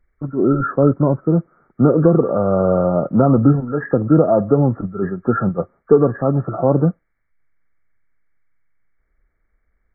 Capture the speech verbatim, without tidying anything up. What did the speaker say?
برضه ايه شويه نقط كده نقدر آه نعمل بيهم لسته كبيره اقدمهم في البرزنتيشن ده. تقدر تساعدني في الحوار ده؟